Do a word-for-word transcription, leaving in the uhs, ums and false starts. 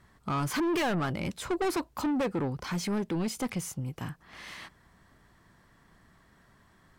어, 삼 개월 만에 초고속 컴백으로 다시 활동을 시작했습니다.